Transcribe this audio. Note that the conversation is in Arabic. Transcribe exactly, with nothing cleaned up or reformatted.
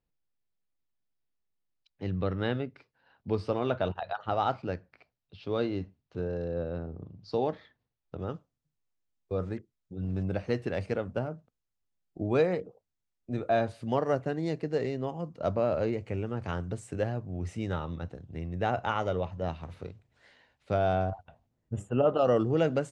البرنامج، بص انا اقول لك على حاجه، انا هبعت لك شويه آه، صور، تمام، اوريك من من رحلتي الاخيره في دهب، ونبقى في مره تانية كده ايه نقعد ابقى ايه اكلمك عن بس دهب وسينا عامه، لان ده قاعده لوحدها حرفيا. ف بس اللي اقدر اقوله لك بس